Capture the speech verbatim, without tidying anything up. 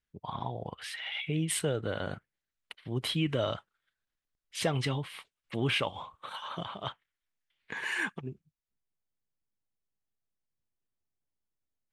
哇哦，黑色的扶梯的橡胶扶扶手，哈哈，